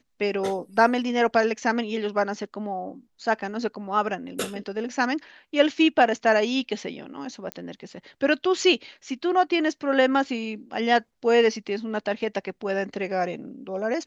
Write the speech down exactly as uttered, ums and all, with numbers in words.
pero dame el dinero para el examen y ellos van a hacer como sacan, no sé cómo abran el momento del examen y el fee para estar ahí, qué sé yo, ¿no? Eso va a tener que ser. Pero tú sí, si tú no tienes problemas y allá puedes, si tienes una tarjeta que pueda entregar en dólares,